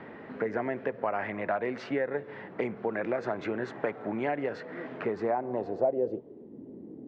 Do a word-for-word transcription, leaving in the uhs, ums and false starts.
precisamente para generar el cierre e imponer las sanciones pecuniarias que sean necesarias.